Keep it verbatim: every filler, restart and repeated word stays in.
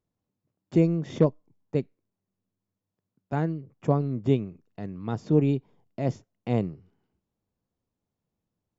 Chng Seok Tin Tan Chuan Jin and Masuri S N